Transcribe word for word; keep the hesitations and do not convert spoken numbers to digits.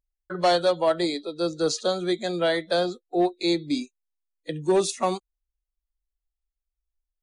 by the body. So this distance we can write as O A B. It goes from